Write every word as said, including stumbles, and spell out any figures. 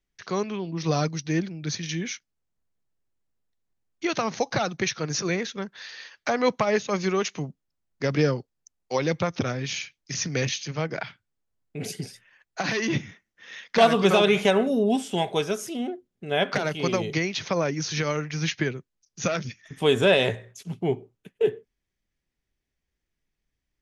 pescando num dos lagos dele, num desses dias. E eu tava focado, pescando em silêncio, né? Aí meu pai só virou, tipo, Gabriel, olha pra trás e se mexe devagar. Aí... Cara, eu pensava alguém... que era um urso, uma coisa assim, né? Porque... Cara, quando alguém te falar isso, já é hora de desespero, sabe? Pois é, tipo...